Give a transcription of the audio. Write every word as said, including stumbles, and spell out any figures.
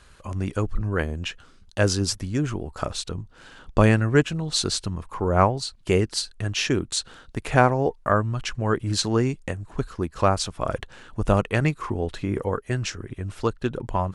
on the open range, as is the usual custom, by an original system of corrals, gates, and chutes, the cattle are much more easily and quickly classified, without any cruelty or injury inflicted upon